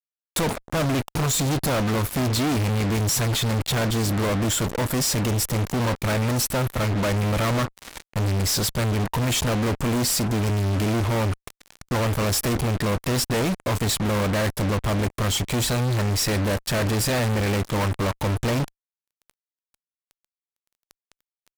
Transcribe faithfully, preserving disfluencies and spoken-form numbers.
Top public prosecutor below Fiji ini been sanctioning charges below abuse of office against the former Prime Minister Frank Bainimarama and ini suspending Commissioner below Police Sidiweni Gilihon. Lawan file statement below Thursday, Office below Director below Public Prosecution and he said that charges are relate to one file complaint